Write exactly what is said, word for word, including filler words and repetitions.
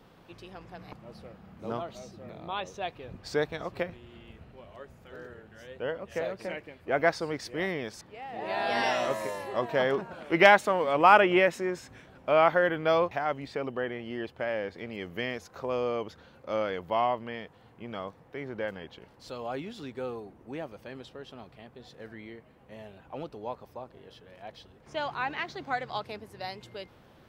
U T homecoming. No, sir. No, no. Our, no. My second. Second, okay. What, our third, right? Third, okay, okay. Y'all got some experience. Yeah. yeah. yeah. Okay, okay. We got some a lot of yeses. Uh, I heard a no. How have you celebrated in years past? Any events, clubs, uh, involvement, you know, things of that nature? So I usually go, we have a famous person on campus every year, and I went to Waka Flocka yesterday, actually. So I'm actually part of All Campus Event, which